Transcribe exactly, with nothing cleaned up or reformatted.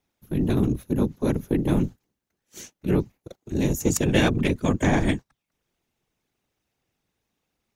फिर डाउन, फिर ऊपर, फिर डाउन, फिर ऊपर, ऐसे चल रहा है। अब ब्रेकआउट आया है,